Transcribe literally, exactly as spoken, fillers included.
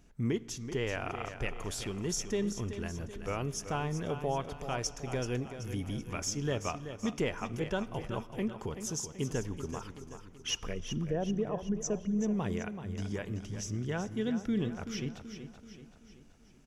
Mit der Perkussionistin und Leonard Bernstein Award-Preisträgerin Vivi Vassileva. Mit der haben wir dann auch noch ein kurzes Interview gemacht. Sprechen werden wir auch mit Sabine Meyer, die ja in diesem Jahr ihren Bühnenabschied